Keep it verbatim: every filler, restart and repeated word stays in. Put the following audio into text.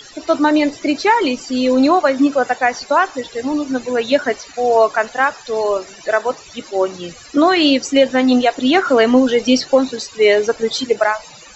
В тот момент встречались, и у него возникла такая ситуация, что ему нужно было ехать по контракту работать в Японии. Ну и вслед за ним я приехала, и мы уже здесь в консульстве заключили брак.